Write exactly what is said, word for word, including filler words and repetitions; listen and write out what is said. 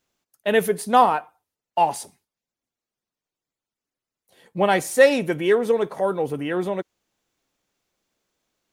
And if it's not, awesome. When I say that the Arizona Cardinals are the Arizona